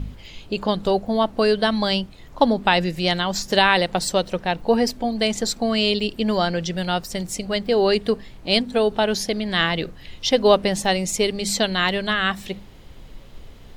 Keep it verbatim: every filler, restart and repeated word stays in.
E contou com o apoio da mãe. Como o pai vivia na Austrália, passou a trocar correspondências com ele e no ano de mil novecentos e cinquenta e oito entrou para o seminário. Chegou a pensar em ser missionário na África.